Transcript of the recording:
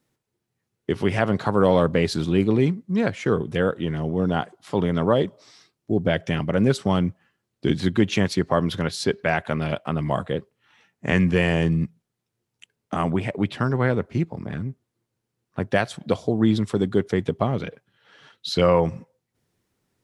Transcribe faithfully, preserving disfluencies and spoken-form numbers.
If we haven't covered all our bases legally, yeah, sure. There, you know, we're not fully in the right. We'll back down. But on this one, there's a good chance the apartment's going to sit back on the on the market, and then uh, we ha- we turned away other people, man. Like that's the whole reason for the good faith deposit. So